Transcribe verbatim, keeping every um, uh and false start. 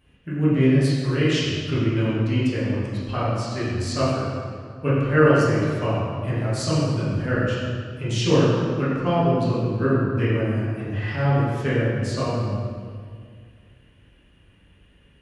It would be an inspiration could we know in detail what these pilots did and suffered, what perils they fought, and how some of them perished. In short, what problems on the river they went at and how they fared in solving them.